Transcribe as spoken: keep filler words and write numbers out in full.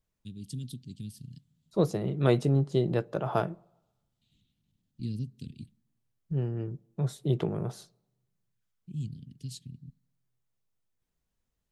やっぱいちまんちょっとできますよね。そうですね。まあ、いちにちだったら、はい。いや、だったらいい、うん、いいと思います。いいな、確かに。